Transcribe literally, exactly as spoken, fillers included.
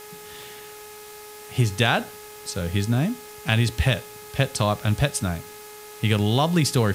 his dad, so his name, and his pet, pet type and pet's name. He got a lovely story